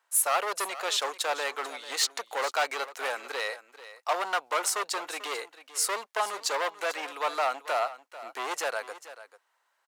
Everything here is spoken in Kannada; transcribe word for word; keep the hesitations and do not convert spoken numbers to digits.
ಸಾರ್ವಜನಿಕ ಶೌಚಾಲಯಗಳು ಎಷ್ಟು ಕೊಳಕಾಗಿರುತ್ತವೆ ಅಂದ್ರೆ ಅವನ್ನ ಬಳಸೋ ಜನರಿಗೆ ಸ್ವಲ್ಪನೂ ಜವಾಬ್ದಾರಿ ಇಲ್ವಲ್ಲ ಅಂತ ಬೇಜಾರಾಗತ್ತೆ.